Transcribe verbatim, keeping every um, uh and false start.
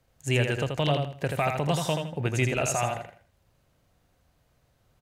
زيادة الطلب ترفع التضخم وبتزيد الأسعار.